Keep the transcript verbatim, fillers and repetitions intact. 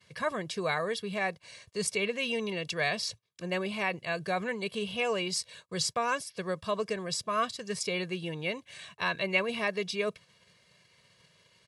cover in two hours. We had the State of the Union address, and then we had uh, Governor Nikki Haley's response, the Republican response to the State of the Union, um, and then we had the G O P